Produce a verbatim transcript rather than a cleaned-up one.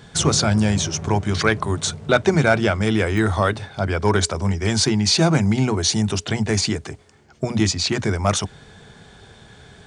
Su hazaña y sus propios récords, la temeraria Amelia Earhart, aviadora estadounidense, iniciaba en mil novecientos treinta y siete, un diecisiete de marzo.